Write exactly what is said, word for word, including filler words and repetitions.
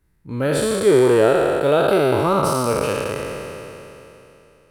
मैसूर के वोडेयार कला के महान सम्राट रहे थे।